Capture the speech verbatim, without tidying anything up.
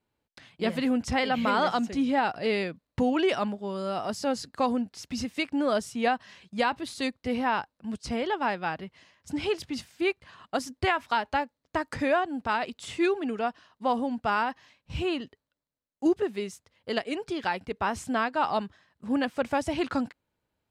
Ja, fordi hun taler meget om de her øh, boligområder, og så går hun specifikt ned og siger, jeg besøgte det her Motalavej, var det. Sådan helt specifikt. Og så derfra, der, der kører den bare i tyve minutter, hvor hun bare helt ubevidst eller indirekte bare snakker om, hun er for det første helt konkret